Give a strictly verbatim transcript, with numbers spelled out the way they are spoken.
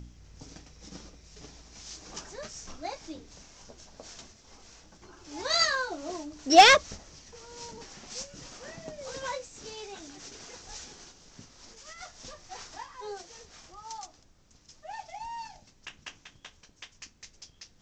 It's so slippy. Whoa! Yep. What am I skating?